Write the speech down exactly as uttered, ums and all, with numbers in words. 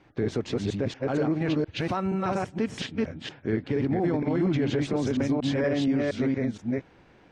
To jest oczywiste, ale również fantastyczne, kiedy mówią ludzie, że są zmęczeni, zwyklęczni.